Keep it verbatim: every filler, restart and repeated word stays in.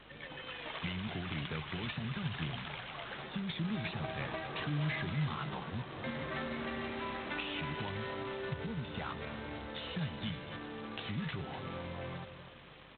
名谷里的佛山大饼，均是路上的车水马龙。时光、梦想、善意、执着。